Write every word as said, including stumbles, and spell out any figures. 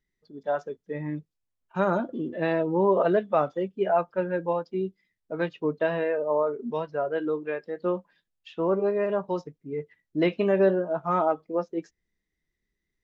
बिता सकते हैं। हाँ, अ, वो अलग बात है कि आपका घर बहुत ही अगर छोटा है और बहुत ज़्यादा लोग रहते हैं तो शोर वगैरह हो सकती है। लेकिन अगर हाँ, आपके पास एक